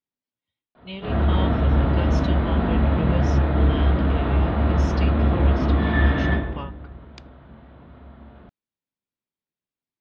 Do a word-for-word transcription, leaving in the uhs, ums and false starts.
Nearly half of Augusta Margaret River's land area is State Forest National Park.